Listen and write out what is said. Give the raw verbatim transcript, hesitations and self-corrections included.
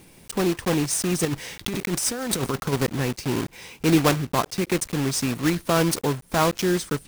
twenty twenty season due to concerns over COVID nineteen. Anyone who bought tickets can receive refunds or vouchers for